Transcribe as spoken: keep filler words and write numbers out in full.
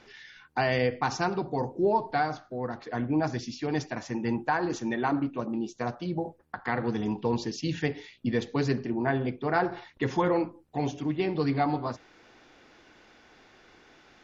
Eh, pasando por cuotas, por algunas decisiones trascendentales en el ámbito administrativo, a cargo del entonces I F E y después del Tribunal Electoral, que fueron construyendo, digamos,